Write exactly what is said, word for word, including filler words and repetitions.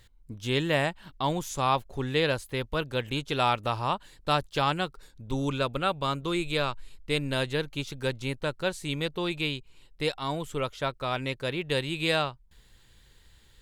जेल्लै अऊं साफ खु'ल्ले रस्ते पर गड्डी चला'रदा हा तां अचानक दूर लब्भना बंद होई गेआ ते नजर किश गजें तक्कर सीमत होई गेई, ते अऊं सुरक्षा कारणें करी डरी गेआ।